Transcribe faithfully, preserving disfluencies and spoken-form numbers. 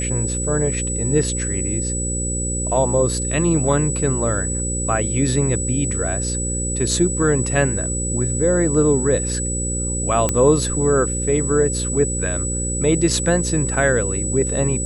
instructions furnished in this treatise, almost anyone can learn, by using a bee dress, to superintend them with very little risk, while those who are favorites with them may dispense entirely with any